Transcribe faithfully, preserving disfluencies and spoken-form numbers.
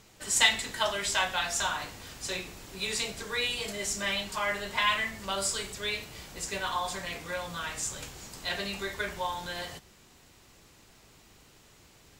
The same two colors side by side. So using three in this main part of the pattern, mostly three, is going to alternate real nicely. Ebony, brick red, walnut.